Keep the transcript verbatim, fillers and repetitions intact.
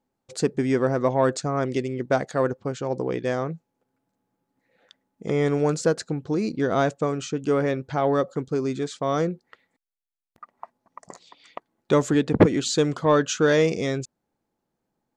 tip if you ever have a hard time getting your back cover to push all the way down. And once that's complete, your iPhone should go ahead and power up completely just fine. Don't forget to put your SIM card tray and